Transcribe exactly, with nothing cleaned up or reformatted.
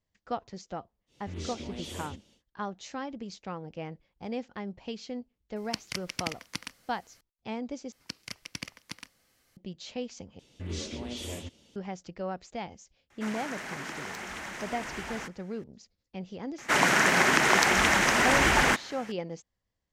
I've got to stop. I've got to be calm. I'll try to be strong again, and if I'm patient, the rest will follow. But, and this is be chasing him, who has to go upstairs. He never comes to me, but that's because of the rooms, and he understands. Oh, I'm sure he understands.